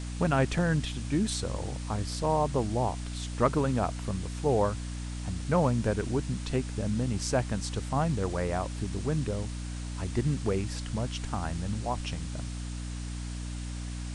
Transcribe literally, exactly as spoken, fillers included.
When I turned to do so, I saw the lot struggling up from the floor, and knowing that it wouldn't take them many seconds to find their way out through the window, I didn't waste much time in watching them.